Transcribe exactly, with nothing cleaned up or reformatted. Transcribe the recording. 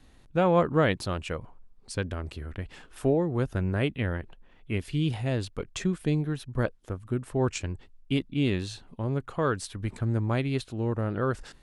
"Thou art right, Sancho," said Don Quixote, "for with a knight errant, if he has but two fingers' breadth of good fortune, it is on the cards to become the mightiest lord on earth.